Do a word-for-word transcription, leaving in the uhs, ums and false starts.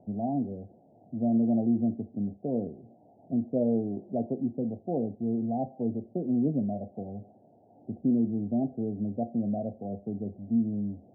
longer, then they're going to lose interest in the story. And so, like what you said before, if you're in Lost Boys, it certainly is a metaphor. The teenager's vampirism is definitely a metaphor for just being